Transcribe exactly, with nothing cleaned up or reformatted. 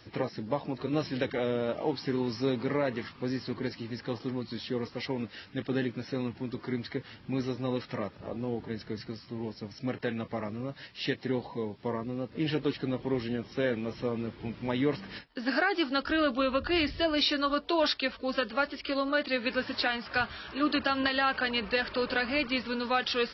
Траси Бахмутка. Наслідок обстрілу з градів позиції українських військовослужбовців, що розташовані неподалік населеного пункту Кримське, ми зазнали втрат. Одного українського військовослужбовця смертельно поранено, ще трьох поранено. Інша точка напруження – це населений пункт Майорськ. З градів накрили бойовики і селище Новотошківку за двадцять кілометрів від Лисичанська. Люди там налякані, дехто у трагедії звинувачує